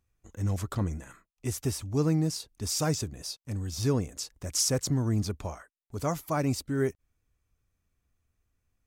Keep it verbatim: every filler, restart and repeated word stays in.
in overcoming them. It's this willingness, decisiveness, and resilience that sets Marines apart. With our fighting spirit,